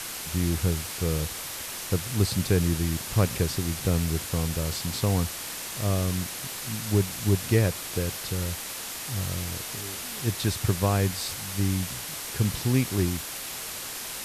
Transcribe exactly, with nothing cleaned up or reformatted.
if you have uh, have listened to any of the podcasts that we've done with Ram Dass and so on, um, would would get that uh, uh, it just provides the completely